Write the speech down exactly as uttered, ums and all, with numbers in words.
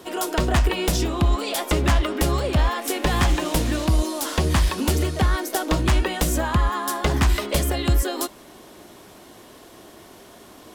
Громко прокричу: я тебя люблю, я тебя люблю. Мы взлетаем с тобой в небеса и сольются в